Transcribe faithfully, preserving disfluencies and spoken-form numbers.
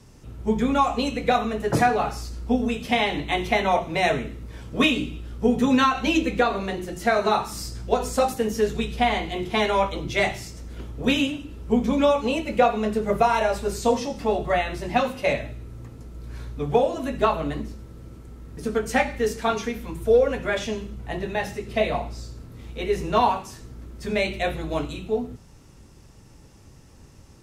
who do not need the government to tell us who we can and cannot marry. We, who do not need the government to tell us what substances we can and cannot ingest. We, who do not need the government to provide us with social programs and health care. The role of the government is to protect this country from foreign aggression and domestic chaos. It is not to make everyone equal.